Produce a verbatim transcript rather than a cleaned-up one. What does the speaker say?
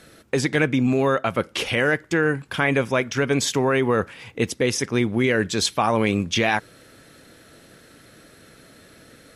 Is it going to be more of a character kind of like driven story where it's basically we are just following Jack?